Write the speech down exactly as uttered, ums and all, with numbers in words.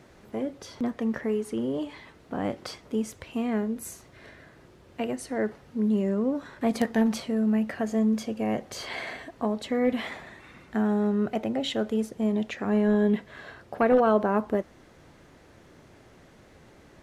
It, nothing crazy, but these pants, I guess, are new. I took them to my cousin to get altered. Um, I think I showed these in a try-on quite a while back, but